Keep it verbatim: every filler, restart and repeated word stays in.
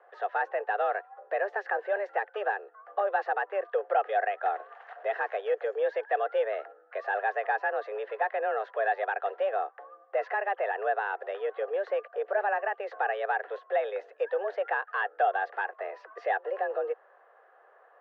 Sofás tentador, pero estas canciones te activan. Hoy vas a batir tu propio récord. Deja que YouTube Music te motive. Que salgas de casa no significa que no nos puedas llevar contigo. Descárgate la nueva app de YouTube Music y pruébala gratis para llevar tus playlists y tu música a todas partes. Se aplican condiciones.